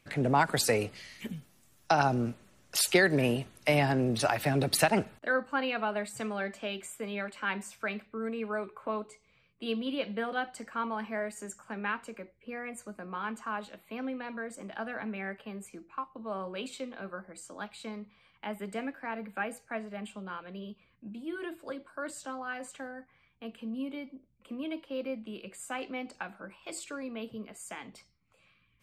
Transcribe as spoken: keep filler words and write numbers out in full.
democracy um, scared me and I found upsetting. There were plenty of other similar takes. The New York Times' Frank Bruni wrote, quote, "The immediate buildup to Kamala Harris's climactic appearance with a montage of family members and other Americans who palpable elation over her selection as the Democratic vice presidential nominee beautifully personalized her and commuted, communicated the excitement of her history-making ascent.